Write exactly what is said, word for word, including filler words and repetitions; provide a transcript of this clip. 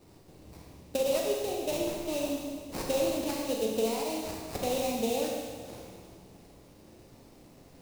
But everything they can stay in touch with the status, stay on board.